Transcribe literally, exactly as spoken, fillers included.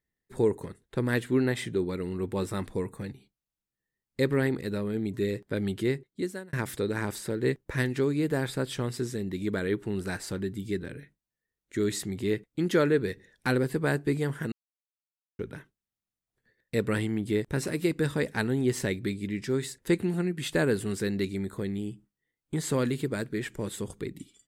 پر کن تا مجبور نشی دوباره اون رو بازم پر کنی. ابراهیم ادامه میده و میگه یه زن هفتاد و هفت ساله پنجاه و یک درصد شانس زندگی برای پانزده سال دیگه داره. جویس میگه این جالبه، البته باید بگم هنوز شدم. ابراهیم میگه پس اگه بخوای الان یه سگ بگیری جویس، فکر میکنی بیشتر از اون زندگی میکنی؟ این سوالی که باید بهش پاسخ بدی.